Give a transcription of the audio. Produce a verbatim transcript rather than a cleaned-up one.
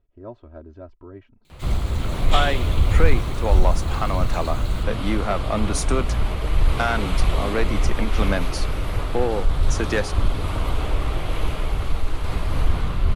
he also had his aspirations. I pray to Allah subhanahu wa ta'ala that you have understood and are ready to implement all suggestions.